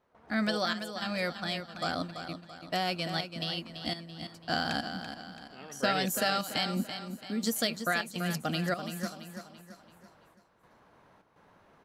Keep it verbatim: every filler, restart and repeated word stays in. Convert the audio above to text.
I remember the last remember time we were playing Wild Bag and like Nate and uh so and so and we were just like harassing this bunny girl.